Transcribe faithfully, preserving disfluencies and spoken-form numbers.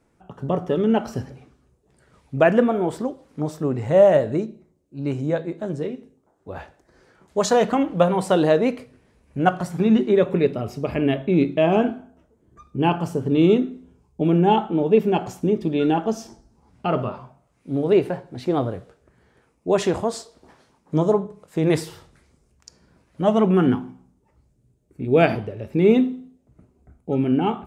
أكبر تماما ناقص اثنين. وبعد لما نوصلوا نوصلوا لهذه اللي هي يو ان زائد واحد. واش رايكم باه نوصل لهذيك ناقص اثنين الى كل اطار؟ صبح لنا يو ان ناقص اثنين ومنها نضيف ناقص اثنين تولي ناقص أربعة. نضيفه ماشي نضرب. واش يخص؟ نضرب في نصف. نضرب منا في واحد على اثنين ومنا